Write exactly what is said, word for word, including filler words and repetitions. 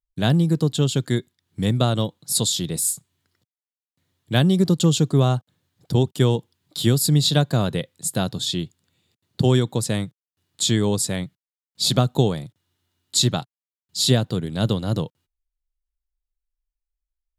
ランニングと朝食メンバーのソッシーです。ランニングと朝食は東京清澄白河でスタートし、東横線、中央線、芝公園、千葉、シアトルなどなど